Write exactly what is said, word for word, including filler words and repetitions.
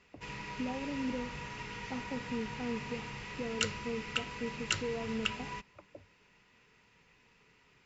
Laura miró hacia su infancia y adolescencia en su ciudad natal.